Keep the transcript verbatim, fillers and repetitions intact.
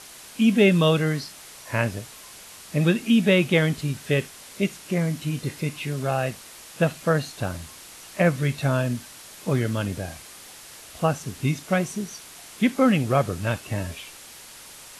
eBay Motors has it. And with eBay Guaranteed Fit, it's guaranteed to fit your ride the first time, every time, or your money back. Plus, at these prices, you're burning rubber, not cash.